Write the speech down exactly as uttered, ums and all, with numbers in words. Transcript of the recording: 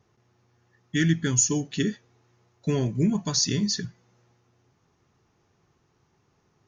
Ele pensou que? com alguma paciência.